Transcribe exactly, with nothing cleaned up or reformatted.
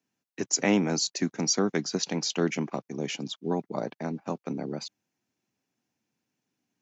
Its aim is to conserve existing sturgeon populations worldwide and help in their restoration.